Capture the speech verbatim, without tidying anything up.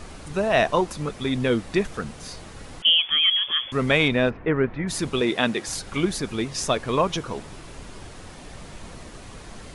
They're ultimately no different. Remain as irreducibly and exclusively psychological.